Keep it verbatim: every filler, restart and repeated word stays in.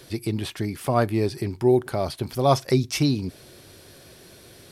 industry, five years in broadcast, and for the last eighteen